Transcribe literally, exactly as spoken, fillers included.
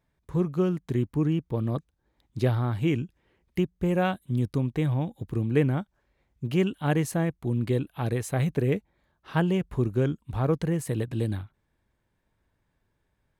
ᱯᱷᱩᱨᱜᱟᱹᱞ ᱛᱨᱤᱯᱩᱨᱤ ᱯᱚᱱᱚᱛ, ᱡᱟᱦᱟᱸ ᱦᱤᱞ ᱴᱤᱯᱯᱮᱨᱟ ᱧᱩᱛᱩᱢ ᱛᱮᱦᱚᱸ ᱩᱯᱨᱩᱢ ᱞᱮᱱᱟ, ᱜᱮᱞᱟᱨᱮᱥᱟᱭ ᱯᱩᱱᱜᱮᱞ ᱟᱨᱮ ᱥᱟᱹᱦᱤᱛ ᱨᱮ ᱦᱟᱞᱮ ᱯᱷᱩᱨᱜᱟᱹᱞ ᱵᱷᱟᱨᱚᱛ ᱨᱮ ᱥᱮᱞᱮᱫ ᱞᱮᱱᱟ ᱾